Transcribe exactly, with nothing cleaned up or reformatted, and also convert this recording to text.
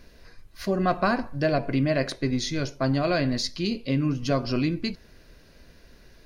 Forma part de la primera expedició espanyola en esquí en uns Jocs Olímpics.